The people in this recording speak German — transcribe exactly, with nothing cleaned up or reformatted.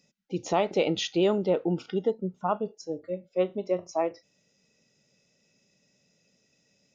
Die Zeit der Entstehung der umfriedeten Pfarrbezirke fällt mit der Zeit